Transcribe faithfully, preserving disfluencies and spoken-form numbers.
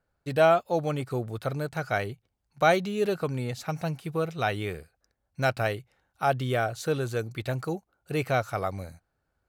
जिदा अबनिखौ बुथारनो थाखाय बायदि रोखोमनि सानथांखिफोर लायो, नाथाय आदिआ सोलोजों बिथांखौ रैखा खालामो।